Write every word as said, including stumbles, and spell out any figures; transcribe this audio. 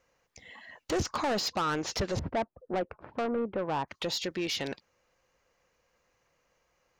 This corresponds to the step-like Fermi-Dirac distribution